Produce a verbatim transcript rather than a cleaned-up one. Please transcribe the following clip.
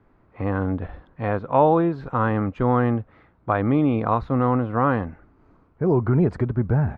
And as always, I am joined by Meanie, also known as Ryan. Hello, Goonie. It's good to be back.